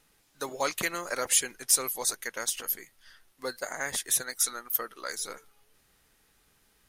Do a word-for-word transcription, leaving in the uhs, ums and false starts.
The volcano eruption itself was a catastrophe, but the ash is an excellent fertilizer.